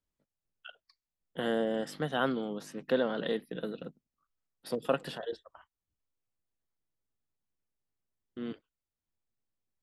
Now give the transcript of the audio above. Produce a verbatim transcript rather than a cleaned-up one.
آه سمعت عنه بس بيتكلم على ايه في الازرق ده؟ بس ما اتفرجتش عليه صراحه. مم.